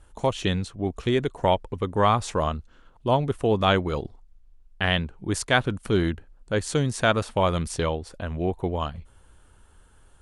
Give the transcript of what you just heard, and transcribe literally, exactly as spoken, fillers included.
Cochins will clear the crop of a grass run long before they will, and with scattered food they soon satisfy themselves and walk away.